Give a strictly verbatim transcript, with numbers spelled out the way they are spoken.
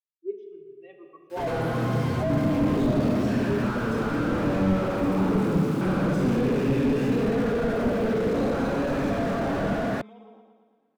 Richmond had never before.